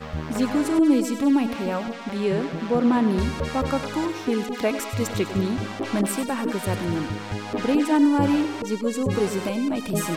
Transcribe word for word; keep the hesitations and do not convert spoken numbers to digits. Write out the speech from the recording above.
जिगुजौ नैजिद' मायथाइयाव बियो बर्मानि पाकक्कू हिल ट्रेक्त्स डिस्ट्रिक्टनि मोनसे बाहागो जादोंमोन, ब्रै जानुवारि जिगुजौ ब्रैजिदाइन मायथाइसिम।